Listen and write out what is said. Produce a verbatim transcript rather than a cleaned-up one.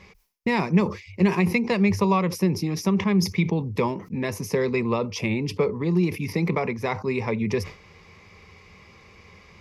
Yeah, no, and I think that makes a lot of sense. You know, sometimes people don't necessarily love change, but really, if you think about exactly how you just